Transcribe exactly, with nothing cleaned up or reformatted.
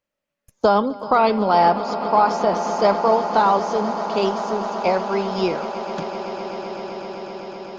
Some crime labs process several thousand cases every year.